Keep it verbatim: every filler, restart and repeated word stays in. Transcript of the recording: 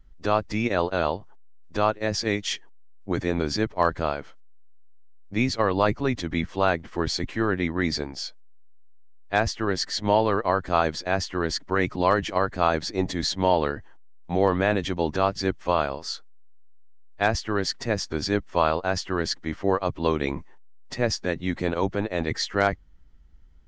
.dll, .sh, within the zip archive. These are likely to be flagged for security reasons. Asterisk smaller archives asterisk break large archives into smaller, more manageable .zip files. Asterisk test the zip file asterisk before uploading, test that you can open and extract